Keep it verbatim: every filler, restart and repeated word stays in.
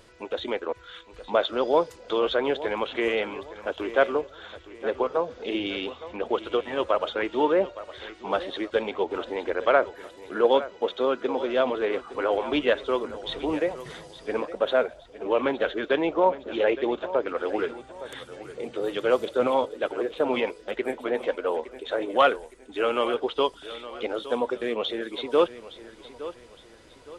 un taxímetro. Más luego, todos los años tenemos que actualizarlo, ¿de acuerdo? Y nos cuesta todo el dinero para pasar a I T V, más el servicio técnico que los tienen que reparar. Luego, pues todo el tema que llevamos de pues, las bombillas, todo lo que se funde, tenemos que pasar igualmente al servicio técnico y a la I T V para que lo regulen. Entonces yo creo que esto no, la competencia muy bien, hay que tener competencia, pero que sea igual. Yo no veo justo que nosotros tenemos que tener unos seis requisitos